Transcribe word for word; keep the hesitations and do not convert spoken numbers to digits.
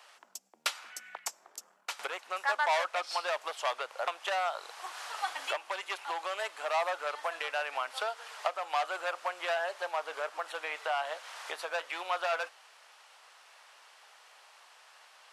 Break नंतर power talk मध्ये आपलं स्वागत. आमच्या कंपनीचे स्लोगन आहे घराला घर पण देणारी माणसं. आता माझं घर पण जे आहे ते माझं घर पण सगळं इथं आहे. हे सगळा जीव माझा अडक